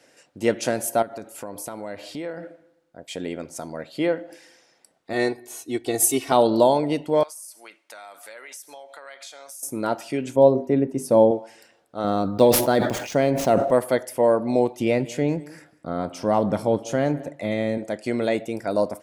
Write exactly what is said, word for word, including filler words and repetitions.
The uptrend started from somewhere here, actually even somewhere here, and you can see how long it was with uh, very small corrections, not huge volatility. So uh, those type of trends are perfect for multi-entering uh, throughout the whole trend and accumulating a lot of